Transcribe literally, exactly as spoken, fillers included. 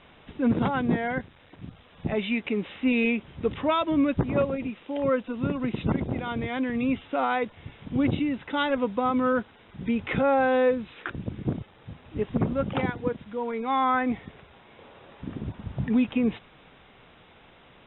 on there. As you can see, the problem with the zero eighty-four is a little restricted on the underneath side, which is kind of a bummer, because if we look at what's going on, we can